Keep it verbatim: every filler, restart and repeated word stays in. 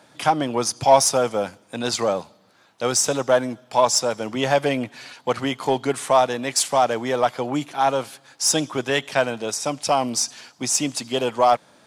coming was Passover in Israel. They were celebrating Passover. And we're having what we call Good Friday next Friday. We are like a week out of sync with their calendar. Sometimes we seem to get it right.